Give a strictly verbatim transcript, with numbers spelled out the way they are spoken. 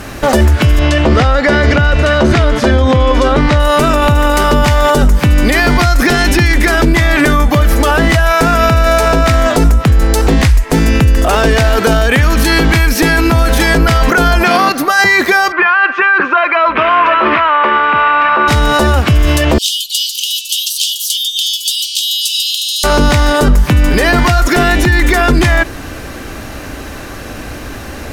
Многократно зацелована. Не подходи ко мне, любовь моя, а я дарил тебе все ночи напролет, в моих объятиях заколдована. Не подходи ко мне.